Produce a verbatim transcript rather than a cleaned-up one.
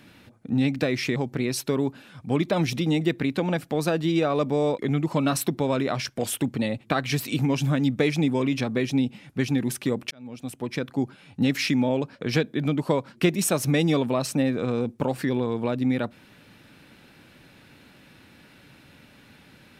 niekdajšieho priestoru. Boli tam vždy niekde prítomné v pozadí alebo jednoducho nastupovali až postupne, takže si ich možno ani bežný volič a bežný, bežný ruský občan možno spočiatku nevšimol, že jednoducho kedy sa zmenil vlastne profil Vladimíra.